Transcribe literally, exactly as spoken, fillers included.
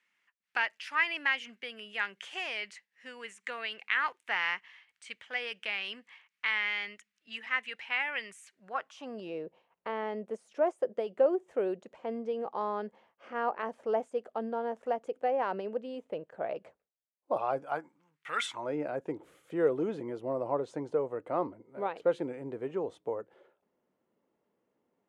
But try and imagine being a young kid who is going out there to play a game, and you have your parents watching you, and the stress that they go through depending on how athletic or non-athletic they are. I mean, what do you think, Craig? Well, I, I personally, I think fear of losing is one of the hardest things to overcome, right. Especially in an individual sport.